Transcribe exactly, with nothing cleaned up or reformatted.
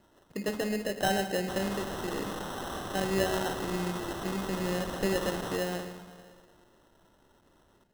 Especialmente acá la tendencia que había, eh, había